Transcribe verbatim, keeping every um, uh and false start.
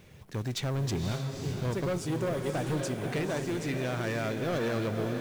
有啲 challenging 啦。即係嗰陣時都係幾大挑戰嘅。幾大挑戰㗎，係啊，因為又又冇